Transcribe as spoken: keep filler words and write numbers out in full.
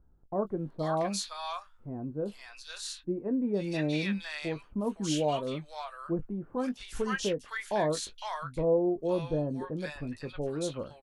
Arkansas, Arkansas Kansas, Kansas, the Indian, the Indian name, name for smoky, for smoky water, water with the French, with the French prefix, prefix arc, arc, bow, or bend, or in, the bend in the principal river.